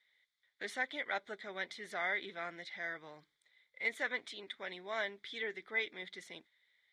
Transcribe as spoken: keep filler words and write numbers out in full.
The second replica went to Tsar Ivan the Terrible. In seventeen twenty-one, Peter the Great moved to Saint